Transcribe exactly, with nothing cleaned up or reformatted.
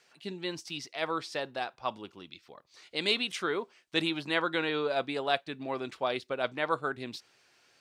convinced he's ever said that publicly before. It may be true that he was never going to uh, be elected more than twice, but I've never heard him